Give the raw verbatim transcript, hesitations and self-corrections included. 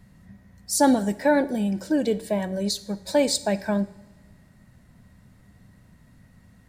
Some of the currently included families were placed by Con